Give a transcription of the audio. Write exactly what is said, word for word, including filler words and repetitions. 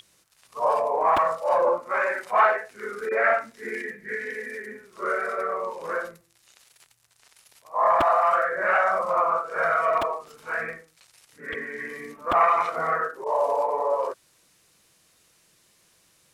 So our foes may fight to the end, T Gs will win. I am a Delta Saint, means honor, glory.